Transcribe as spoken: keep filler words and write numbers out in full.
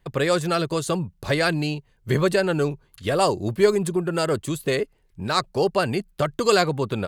ప్రయోజనాల కోసం భయాన్ని, విభజనను ఎలా ఉపయోగించుకుంటున్నారో చూస్తే నా కోపాన్ని తట్టుకోలేకపోతున్నా.